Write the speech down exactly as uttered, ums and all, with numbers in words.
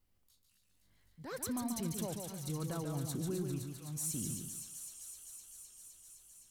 That mountain top the other ones wey we don see.